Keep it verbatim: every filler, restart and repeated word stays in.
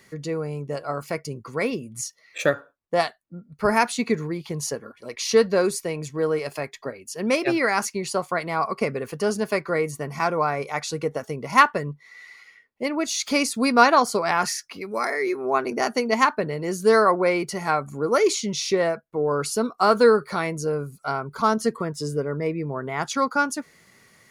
you're doing that are affecting grades. Sure. That perhaps you could reconsider, like, should those things really affect grades? And maybe yeah. you're asking yourself right now, okay, but if it doesn't affect grades, then how do I actually get that thing to happen? In which case we might also ask, why are you wanting that thing to happen? And is there a way to have relationship or some other kinds of um, consequences that are maybe more natural consequences